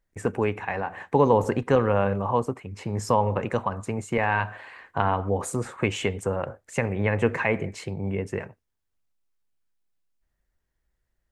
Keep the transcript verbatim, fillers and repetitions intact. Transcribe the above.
你是不会开啦。不过如果是一个人，然后是挺轻松的一个环境下，啊、我是会选择像你一样就开一点轻音乐这样。